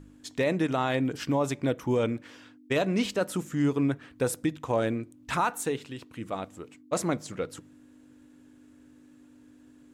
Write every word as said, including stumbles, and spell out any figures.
Standalone-Schnorr-Signaturen werden nicht dazu führen, dass Bitcoin tatsächlich privat wird. Was meinst du dazu?